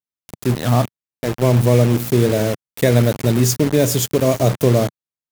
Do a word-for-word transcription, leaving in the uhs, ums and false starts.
ha van valamiféle kellemetlen ízkombináció, és akkor attól a